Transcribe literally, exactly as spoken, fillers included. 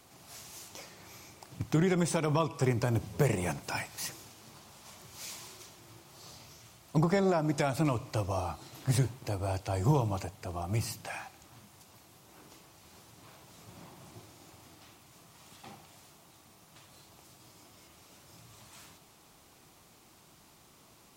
Nyt yritämme saada Valtterin tänne perjantaiksi. Onko kellään mitään sanottavaa, kysyttävää tai huomautettavaa mistään?